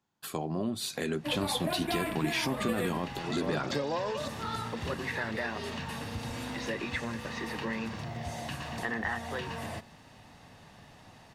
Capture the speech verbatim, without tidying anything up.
Performance, elle obtient son ticket pour les championnats d'Europe de Berlin. What we found out is that each one of us is a brain and an athlete